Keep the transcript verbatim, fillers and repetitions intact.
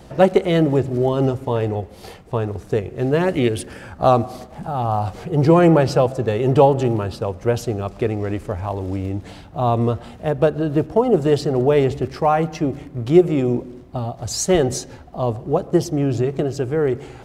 I'd like to end with one final, final thing, and that is um, uh, enjoying myself today, indulging myself, dressing up, getting ready for Halloween. Um, but the, the point of this, in a way, is to try to give you uh, a sense of what this music, and it's a very